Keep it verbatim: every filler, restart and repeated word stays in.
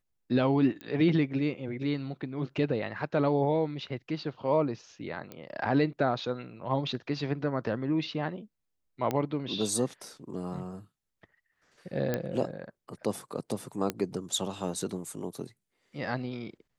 لو ليه رجلين رجلين ممكن نقول كده يعني، حتى لو هو مش هيتكشف خالص يعني، هل انت عشان هو مش هيتكشف انت ما تعملوش يعني؟ ما برضو مش. بالظبط مم. ما لا، آه اتفق اتفق معاك جدا بصراحة يا سيدهم في النقطة دي. يعني